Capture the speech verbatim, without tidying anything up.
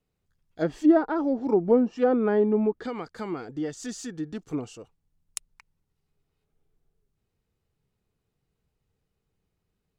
Afia ahohoro bonsua nan no mu kama kama de sisi de dipono so.